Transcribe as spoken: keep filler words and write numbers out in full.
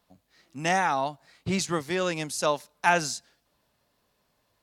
Now he's revealing himself as